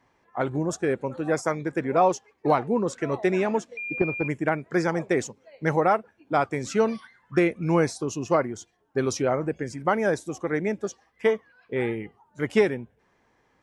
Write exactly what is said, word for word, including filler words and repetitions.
algunos que de pronto ya están deteriorados o algunos que no teníamos y que nos permitirán precisamente eso, mejorar la atención de nuestros usuarios, de los ciudadanos de Pensilvania, de estos corregimientos que eh, requieren